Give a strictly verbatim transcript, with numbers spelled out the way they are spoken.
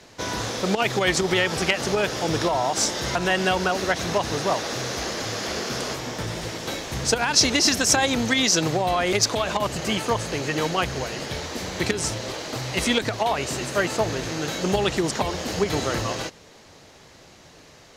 The microwaves will be able to get to work on the glass, and then they'll melt the rest of the bottle as well. So actually this is the same reason why it's quite hard to defrost things in your microwave, because if you look at ice, it's very solid and the, the molecules can't wiggle very much.